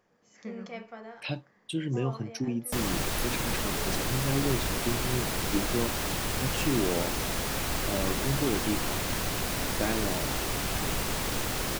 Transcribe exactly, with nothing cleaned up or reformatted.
skincare product。他就是没有很注意自己非常场合应该用什么护肤用品，比如说他去我呃工作的地方待了